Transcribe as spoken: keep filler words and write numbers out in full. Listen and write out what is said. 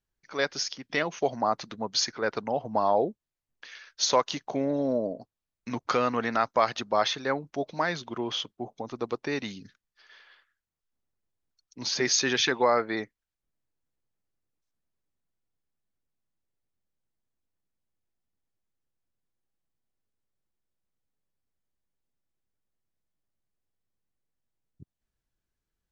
bicicletas que têm o formato de uma bicicleta normal, só que com no cano ali na parte de baixo ele é um pouco mais grosso por conta da bateria. Não sei se você já chegou a ver.